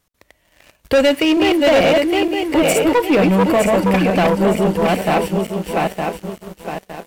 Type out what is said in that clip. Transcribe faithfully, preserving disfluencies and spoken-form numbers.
Doedd e ddim yn ddeg, wrth nofio nhw'n gorfod gadael flwyddyn diwethaf.